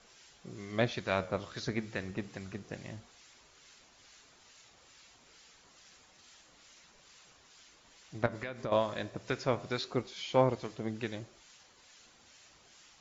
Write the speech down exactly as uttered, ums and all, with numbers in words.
ماشي، ده ده رخيصة جدا جدا جدا يعني. ده بجد اه، انت بتدفع في ديسكورد في الشهر تلتمية جنيه.